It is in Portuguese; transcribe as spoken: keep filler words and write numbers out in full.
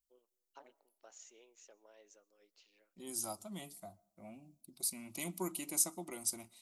com paciência mais à noite já. Exatamente, cara. Então, tipo assim, não tem um porquê ter essa cobrança, né?